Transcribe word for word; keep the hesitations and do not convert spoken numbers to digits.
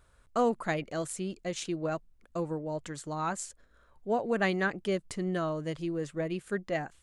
"Oh," cried Elsie, as she wept over Walter's loss, "what would I not give to know that he was ready for death!